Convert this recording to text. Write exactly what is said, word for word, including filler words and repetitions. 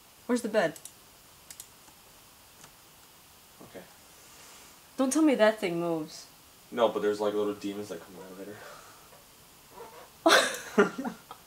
Where's the bed? Okay. Don't tell me that thing moves. No, but there's like little demons that come out later.